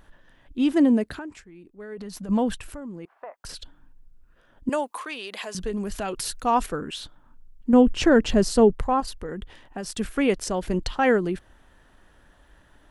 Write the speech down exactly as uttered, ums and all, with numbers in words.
even in the country where it is the most firmly fixed. No creed has been without scoffers. No church has so prospered as to free itself entirely